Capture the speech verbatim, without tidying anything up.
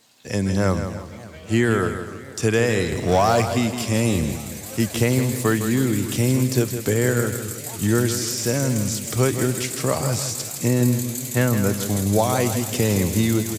in him. Here today, why he came. He came for you. He came to bear your sins. Put your trust in him. That's why he came. He